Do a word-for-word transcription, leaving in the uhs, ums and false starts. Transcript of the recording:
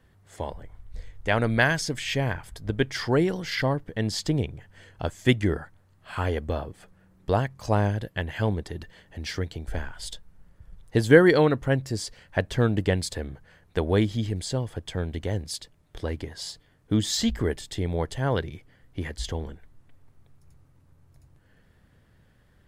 Falling down a massive shaft, the betrayal sharp and stinging, a figure high above, black-clad and helmeted and shrinking fast. His very own apprentice had turned against him, the way he himself had turned against Plagueis, whose secret to immortality he had stolen.